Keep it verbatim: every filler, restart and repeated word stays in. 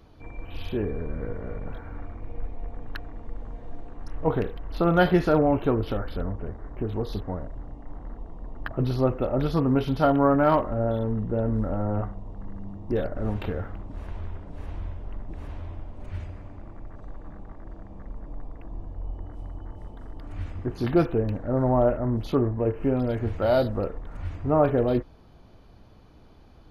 Share. Okay, so in that case, I won't kill the sharks. I don't think, because what's the point? I'll just let the I'll just let the mission time run out, and then uh, yeah, I don't care. It's a good thing. I don't know why I'm sort of like feeling like it's bad, but it's not like I like.